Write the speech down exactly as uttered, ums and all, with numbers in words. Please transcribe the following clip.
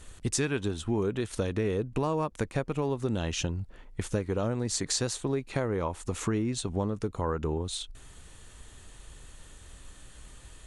Its editors would, if they dared, blow up the capital of the nation if they could only successfully carry off the frieze of one of the corridors.